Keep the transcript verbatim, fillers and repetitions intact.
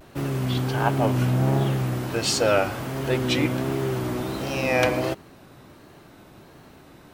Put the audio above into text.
top of this uh, big Jeep, and